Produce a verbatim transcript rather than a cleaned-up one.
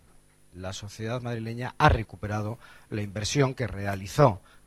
la sociedad madrileña ha recuperado la inversión que realizó